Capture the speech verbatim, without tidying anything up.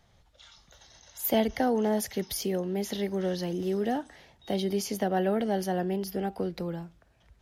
Cerca una descripció més rigorosa i lliure de judicis de valor dels elements d'una cultura.